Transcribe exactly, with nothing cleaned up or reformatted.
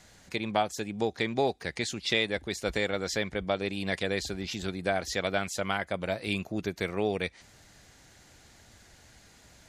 che rimbalza di bocca in bocca. Che succede a questa terra da sempre ballerina che adesso ha deciso di darsi alla danza macabra e incute terrore?